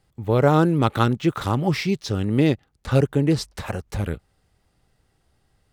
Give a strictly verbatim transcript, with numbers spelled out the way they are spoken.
ویران مکانچہِ خاموشی ژٲنۍ مےٚ تھٔر کنڈِس تھرٕ تھرٕ ۔